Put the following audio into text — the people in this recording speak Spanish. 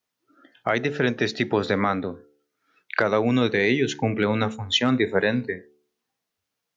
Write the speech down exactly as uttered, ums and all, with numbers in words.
Hay diferentes tipos de mando, cada uno de ellos cumple una función diferente.